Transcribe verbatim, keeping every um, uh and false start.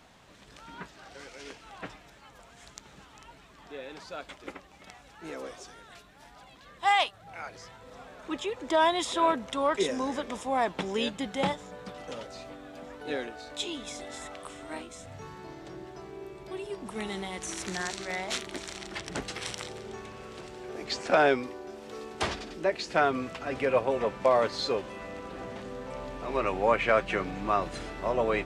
Yeah, in a socket there. Yeah, wait a second. Hey! Oh, just... Would you dinosaur dorks yeah. move it before I bleed yeah. to death? Oh, there it is. Jesus Christ. What are you grinning at, snot rag? Next time, next time I get a hold of bar soap, I'm gonna wash out your mouth all the way